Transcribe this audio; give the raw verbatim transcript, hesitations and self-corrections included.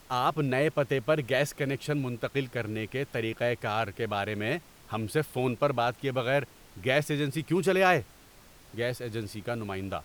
آپ نئے پتے پر گیس کنکشن منتقل کرنے کے طریقہ کار کے بارے میں ہم سے فون پر بات کیے بغیر گیس ایجنسی کیوں چلے آئے؟ (گیس ایجنسی کا نمائندہ)